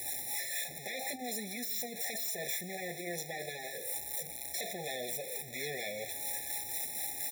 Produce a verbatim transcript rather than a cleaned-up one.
Bacon was a useful testbed for new ideas by the Tupolev Bureau.